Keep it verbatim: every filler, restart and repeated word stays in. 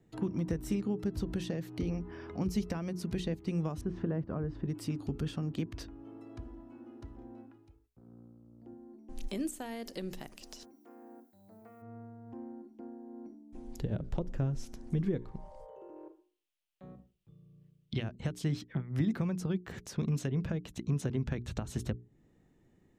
gut mit der Zielgruppe zu beschäftigen und sich damit zu beschäftigen, was es vielleicht alles für die Zielgruppe schon gibt. Inside Impact. Der Podcast mit Wirkung. Ja, herzlich willkommen zurück zu Inside Impact. Inside Impact, das ist der